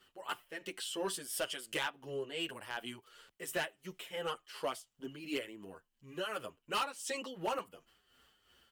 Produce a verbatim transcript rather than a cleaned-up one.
more authentic sources such as Gabagool and Aid, what have you, is that you cannot trust the media anymore. None of them. Not a single one of them.